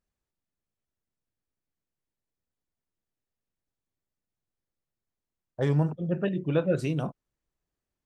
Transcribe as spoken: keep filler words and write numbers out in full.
Hay un montón de películas así, ¿no?